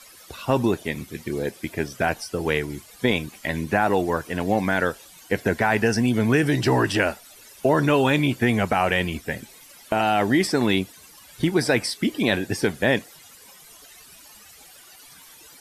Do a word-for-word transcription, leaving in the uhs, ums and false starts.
publican to do it because that's the way we think, and that'll work. And it won't matter if the guy doesn't even live in Georgia or know anything about anything. Uh, recently, he was like speaking at this event.